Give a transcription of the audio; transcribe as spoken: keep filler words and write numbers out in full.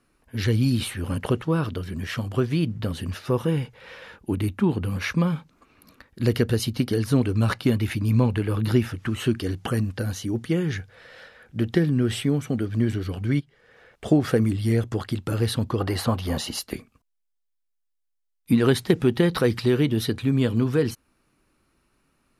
jaillit sur un trottoir, dans une chambre vide, dans une forêt, au détour d'un chemin, la capacité qu'elles ont de marquer indéfiniment de leurs griffes tous ceux qu'elles prennent ainsi au piège, de telles notions sont devenues aujourd'hui trop familières pour qu'il paraisse encore décent d'y insister. Il restait peut-être à éclairer de cette lumière nouvelle